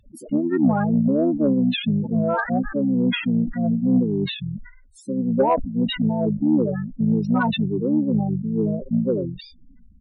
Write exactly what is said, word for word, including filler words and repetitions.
Extended mind revelation or affirmation of relation, so that which an idea, inasmuch as it is an idea, embrace.